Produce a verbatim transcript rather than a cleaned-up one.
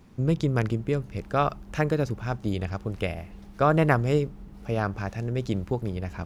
ไม่กินมันกินเปรี้ยวเผ็ดก็ท่านก็จะสุภาพดีนะครับคนแก่ก็แนะนำให้พยายามพาท่านไม่กินพวกนี้นะครับ